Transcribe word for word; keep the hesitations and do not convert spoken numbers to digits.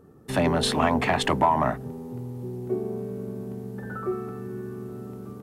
famous Lancaster bomber.